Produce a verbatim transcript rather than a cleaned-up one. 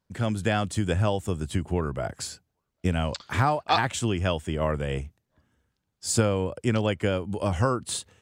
comes down to the health of the two quarterbacks. You know, how actually healthy are they? So, you know, like a, a Hurts,